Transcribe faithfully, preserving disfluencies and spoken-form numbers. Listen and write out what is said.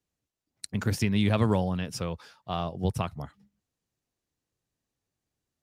And Christina, you have a role in it, so uh, we'll talk more.